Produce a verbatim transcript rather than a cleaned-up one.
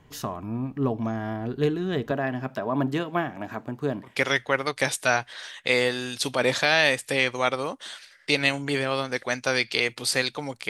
สอนลงมาเรื่อยๆก็ได้นะครับแต่ว่ามันเยอะมากนะครับเพื่อน Porque recuerdo que hasta el, su pareja, este Eduardo, tiene un video donde cuenta de que pues él como que